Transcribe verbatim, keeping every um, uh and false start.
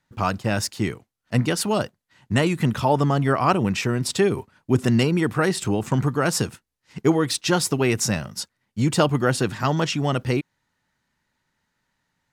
podcast queue. And guess what? Now you can call them on your auto insurance too with the Name Your Price tool from Progressive. It works just the way it sounds. You tell Progressive how much you want to pay.